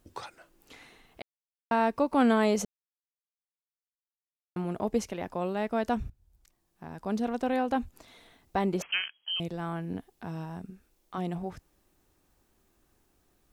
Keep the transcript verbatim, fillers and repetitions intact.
mukana? Kokonais mun opiskelijakollegoita ää, konservatoriolta. Bändissä meillä on ää, Aino Huht